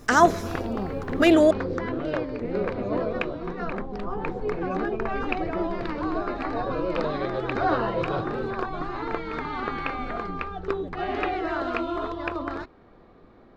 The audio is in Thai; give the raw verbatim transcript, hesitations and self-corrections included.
เอ้าไม่รู้